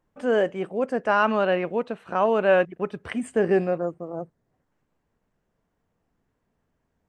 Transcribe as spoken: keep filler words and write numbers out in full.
Die rote Dame oder die rote Frau oder die rote Priesterin oder sowas.